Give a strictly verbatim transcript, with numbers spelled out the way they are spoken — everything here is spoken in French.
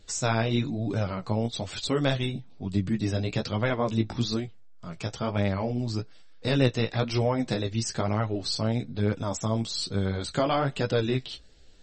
Psy où elle rencontre son futur mari au début des années quatre-vingts avant de l'épouser en quatre-vingt-onze. Elle était adjointe à la vie scolaire au sein de l'ensemble euh, scolaire catholique